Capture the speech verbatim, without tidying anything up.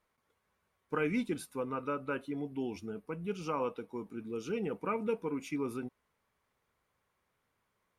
Правительство, надо отдать ему должное, поддержало такое предложение, правда, поручило за